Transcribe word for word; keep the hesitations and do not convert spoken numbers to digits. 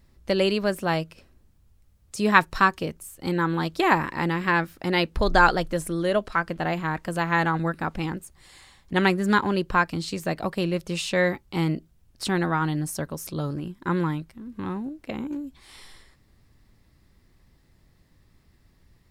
the lady was like, do you have pockets? And I'm like, yeah. And I have, and I pulled out like this little pocket that I had because I had on workout pants. And I'm like, this is my only pocket. And she's like, okay, lift your shirt and turn around in a circle slowly. I'm like, oh, okay.